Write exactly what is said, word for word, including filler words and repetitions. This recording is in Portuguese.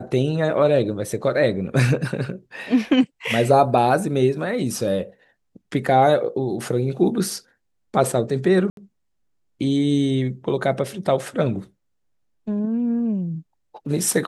tem orégano, vai ser com orégano. Mas a base mesmo é isso, é picar o o frango em cubos, passar o tempero e colocar para fritar o frango. Hum. Nisso você